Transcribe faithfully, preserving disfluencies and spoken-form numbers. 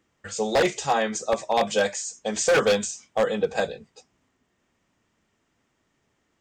the lifetimes of objects and servants are independent.